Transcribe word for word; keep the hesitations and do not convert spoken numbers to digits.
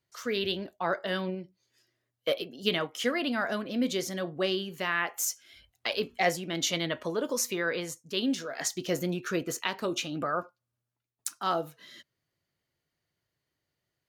creating our own, you know, curating our own images in a way that, as you mentioned, in a political sphere is dangerous, because then you create this echo chamber of